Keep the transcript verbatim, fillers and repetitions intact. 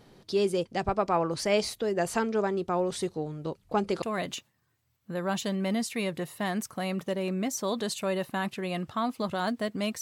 chiese da Papa Paolo sesto e da San Giovanni Paolo secondo. Quante cose. The Russian Ministry of Defense claimed that a missile destroyed a factory in Pavlograd that makes